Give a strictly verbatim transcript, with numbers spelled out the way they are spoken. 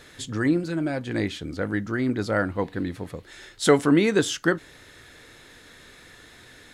Dreams and imaginations, every dream, desire, and hope can be fulfilled. So for me, the script